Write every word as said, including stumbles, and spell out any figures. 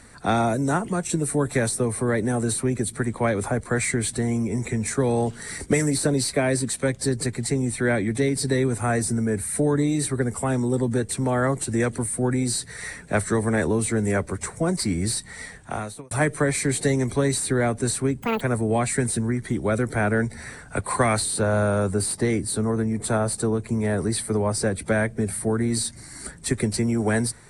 Uh, not much in the forecast, though, for right now this week. It's pretty quiet with high pressure staying in control. Mainly sunny skies expected to continue throughout your day today with highs in the mid forties. We're going to climb a little bit tomorrow to the upper forties after overnight lows are in the upper twenties. Uh, so with high pressure staying in place throughout this week, kind of a wash, rinse, and repeat weather pattern across uh, the state. So northern Utah still looking at, at least for the Wasatch back, mid forties to continue Wednesday.